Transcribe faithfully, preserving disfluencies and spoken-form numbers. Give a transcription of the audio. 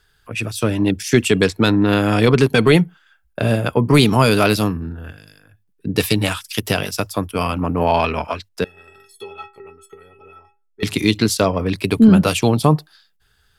har ikke vært så inne i future-built, men uh, har jobbet litt med Bream, uh, og Bream har jo et veldig sånn uh, definert kriteriesett, sånn at du har en manual og alt uh, står der, hvordan du skal gjøre det, hvilke ytelser og hvilke dokumentasjon, mm. sånt.